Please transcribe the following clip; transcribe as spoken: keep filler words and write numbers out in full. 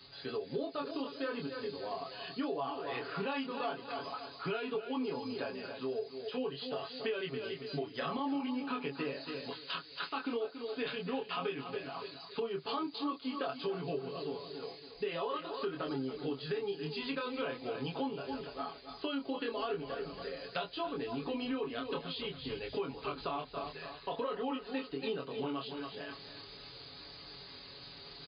ですけど、毛沢東スペアリブっていうのは要は、えー、フライドガーリックとかフライドオニオンみたいなやつを調理したスペアリブにもう山盛りにかけてもうサックサクのスペアリブを食べるみたいな、そういうパンチの効いた調理方法だそうなんですよ。で、柔らかくするためにこう事前にいちじかんぐらいこう煮込んだりだとか、そういう工程もあるみたいなので、ダッチオーブンで煮込み料理やってほしいっていうね声もたくさんあったんで、まあ、これは両立できていいなと思いましたね。